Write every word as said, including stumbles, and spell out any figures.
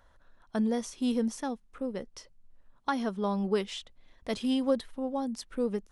unless he himself prove it. I have long wished that he would for once prove it